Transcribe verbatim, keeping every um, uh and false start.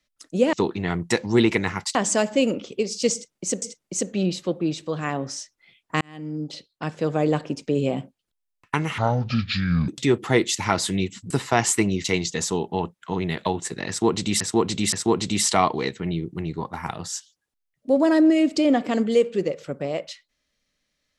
Yeah. I thought, you know, I'm de- really going to have to. Yeah, so I think it's just, it's a, it's a beautiful, beautiful house. And I feel very lucky to be here. And how did you, did you approach the house when you, the first thing you changed this or, or, or, you know, alter this? What did you, what did you, what did you start with when you, when you got the house? Well, when I moved in, I kind of lived with it for a bit.